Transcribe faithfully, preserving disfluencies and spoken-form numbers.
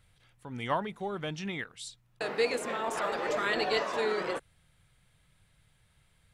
From the Army Corps of Engineers. The biggest milestone that we're trying to get to is